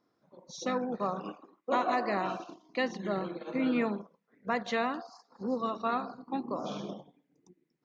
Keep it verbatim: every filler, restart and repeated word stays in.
Saoura, Ahagar, Casbah, Union, Badja, Gourara, Concorde.